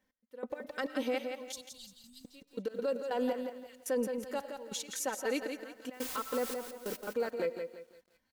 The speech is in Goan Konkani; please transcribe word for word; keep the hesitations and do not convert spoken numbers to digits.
चित्रपट आनी हेर उदरगत जाल्ल्या संगीतकार भौशीक सादरीकरणांतल्यान आपले करपाक लागले.